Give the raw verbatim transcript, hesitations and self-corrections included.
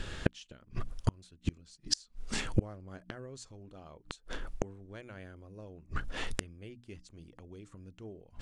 them, answered Ulysses. While my arrows hold out, or when I am alone, they may get me away from the door.